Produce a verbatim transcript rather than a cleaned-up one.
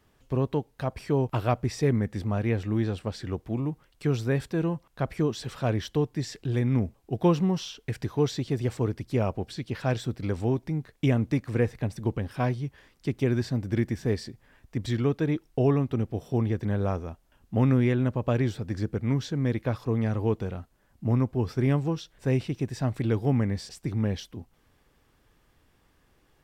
Πρώτο, κάποιο αγάπησέ με της Μαρίας Λουίζας Βασιλοπούλου και ως δεύτερο, κάποιο σε ευχαριστώ της Λενού. Ο κόσμος ευτυχώς είχε διαφορετική άποψη και χάρη στο τηλεβότινγκ οι Αντίκ βρέθηκαν στην Κοπενχάγη και κέρδισαν την τρίτη θέση, την ψηλότερη όλων των εποχών για την Ελλάδα. Μόνο η Έλληνα Παπαρίζου θα την ξεπερνούσε μερικά χρόνια αργότερα, μόνο που ο θρίαμβος θα είχε και τις αμφιλεγόμενες στιγμές του.